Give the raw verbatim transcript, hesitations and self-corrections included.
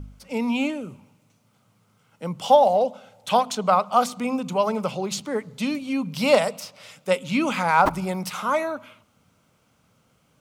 in you. And Paul talks about us being the dwelling of the Holy Spirit. Do you get that you have the entire